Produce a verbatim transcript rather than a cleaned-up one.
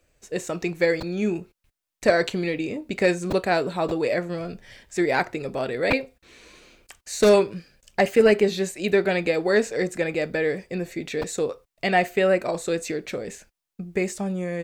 is something very new to our community, because look at how the way everyone is reacting about it, right? So I feel like it's just either gonna get worse or it's gonna get better in the future. So, and I feel like also it's your choice based on your